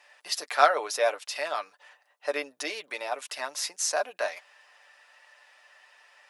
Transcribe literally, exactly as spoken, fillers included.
Mister Currer was out of town, had indeed been out of town since Saturday.